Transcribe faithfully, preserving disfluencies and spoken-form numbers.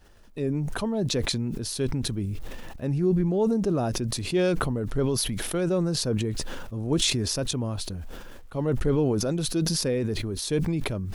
in Comrade Jackson is certain to be, and he will be more than delighted to hear Comrade Prebble speak further on the subject of which he is such a master. Comrade Prebble was understood to say that he would certainly come.